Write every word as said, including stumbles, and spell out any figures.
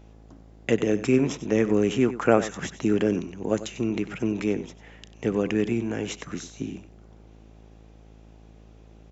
At the games there were huge crowds of students watching different games. That was very nice to see.